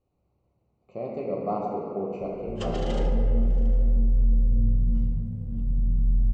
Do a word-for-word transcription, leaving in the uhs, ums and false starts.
Can I take a bus to Po Chiak Keng Temple?